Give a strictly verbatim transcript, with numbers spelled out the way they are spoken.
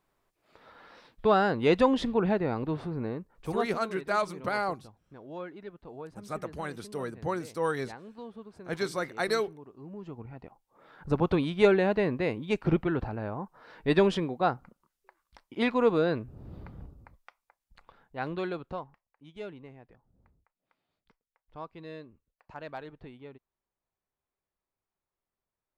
또한 예정 신고를 해야 돼요. 양도소득세는 three hundred thousand pounds. 오월 일일부터 오월 삼십일. That's not the point of the story. The point of the story is I just like I know 신고를 의무적으로 해야 돼요. 그래서 보통 이 개월 내에 해야 되는데 이게 그룹별로 달라요. 예정 신고가 일 그룹은 양도일로부터 이 개월 이내에 해야 돼요. 정확히는 달의 말일부터 이 개월